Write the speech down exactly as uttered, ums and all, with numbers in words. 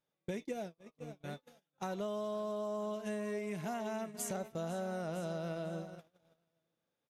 بگم الا ای هم سفر